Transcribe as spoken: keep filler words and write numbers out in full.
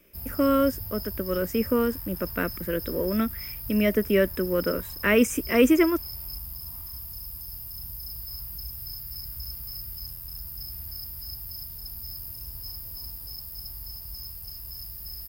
hijos, otro tuvo dos hijos, mi papá pues solo tuvo uno y mi otro tío tuvo dos. Ahí sí, ahí sí somos.